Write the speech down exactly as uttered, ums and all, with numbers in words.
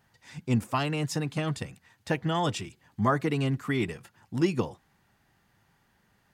In finance and accounting, technology, marketing and creative, legal.